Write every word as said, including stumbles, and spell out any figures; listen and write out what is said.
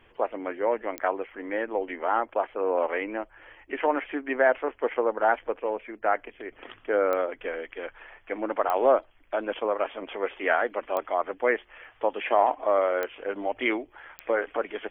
plaça Major, Joan Carles primer, l'Olivar, plaça de la Reina, i són estils diversos per celebrar el patró de la ciutat que, que, que, que, que amb una paraula han de celebrar Sant Sebastià, i per tal cosa, pues, tot això eh, és el motiu per, perquè la